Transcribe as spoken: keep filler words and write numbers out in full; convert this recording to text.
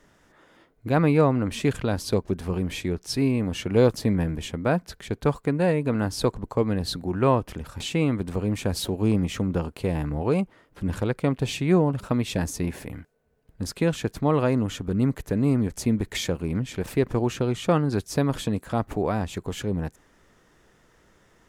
גם היום נמשיך לעסוק בדברים שיוצאים או שלא יוצאים מהם בשבת, כשתוך כדי גם נעסוק בכל מיני סגולות, לחשים ודברים שאסורים משום דרכי האמורי, ונחלק היום את השיעור לחמישה סעיפים. נזכיר שאתמול ראינו שבנים קטנים יוצאים בקשרים, שלפי הפירוש הראשון זה צמח שנקרא פועה שקושרים אל